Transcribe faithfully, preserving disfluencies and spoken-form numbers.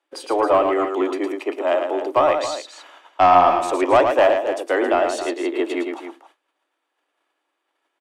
stored on your Bluetooth compatible device. Um, so we like that. That's very nice. It, it gives you